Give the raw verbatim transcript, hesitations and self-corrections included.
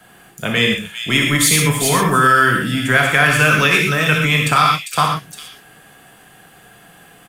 I mean, we, we've seen before where you draft guys that late and they end up being top top